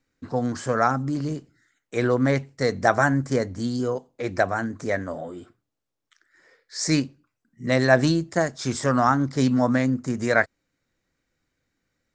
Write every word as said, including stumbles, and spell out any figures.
inconsolabili e lo mette davanti a Dio e davanti a noi. Sì, nella vita ci sono anche i momenti di raccolta